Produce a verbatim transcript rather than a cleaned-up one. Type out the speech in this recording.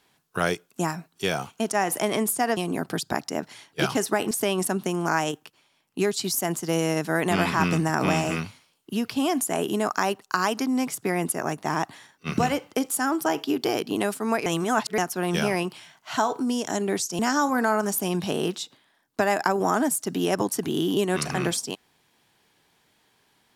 right? Yeah. Yeah. It does. And instead of in your perspective, yeah. because right in saying something like, you're too sensitive or it never mm-hmm, happened that mm-hmm. way, you can say, you know, I I didn't experience it like that, mm-hmm. but it, it sounds like you did, you know, from what you're saying. That's what I'm yeah. hearing. Help me understand. Now we're not on the same page, but I, I want us to be able to be, you know, mm-hmm. to understand.